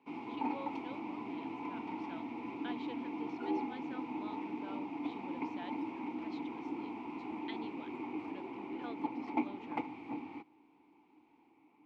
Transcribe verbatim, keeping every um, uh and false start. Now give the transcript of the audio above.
She wove no romance about herself. I should have dismissed myself long ago, she would have said, tempestuously, to anyone who could have compelled the disclosure.